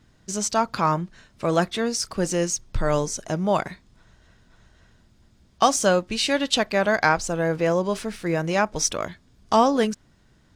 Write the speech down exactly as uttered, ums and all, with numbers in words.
us dot com for lectures, quizzes, pearls, and more. Also, be sure to check out our apps that are available for free on the Apple Store. All links